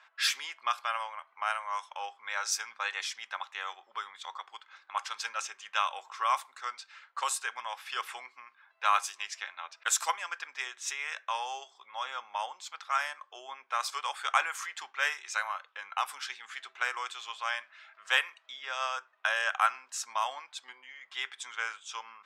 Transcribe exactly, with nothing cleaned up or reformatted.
Schmied macht meiner Meinung nach auch mehr Sinn, weil der Schmied, da macht der eure Oberunits auch kaputt. Da macht schon Sinn, dass ihr die da auch craften könnt. Kostet immer noch vier Funken, da hat sich nichts geändert. Es kommen ja mit dem D L C auch neue Mounts mit rein und das wird auch für alle Free-to-Play, ich sag mal in Anführungsstrichen Free-to-Play-Leute so sein, wenn ihr äh, ans Mount-Menü geht, beziehungsweise zum